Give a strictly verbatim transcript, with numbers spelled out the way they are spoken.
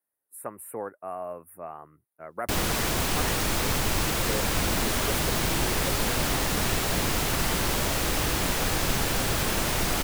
some sort of um, uh, representation.